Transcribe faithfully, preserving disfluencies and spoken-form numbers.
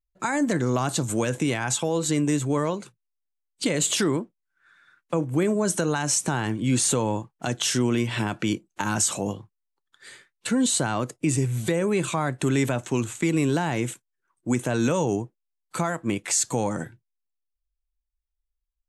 Aren't there lots of wealthy assholes in this world? Yes, true. But when was the last time you saw a truly happy asshole? Turns out it's very hard to live a fulfilling life with a low karmic score.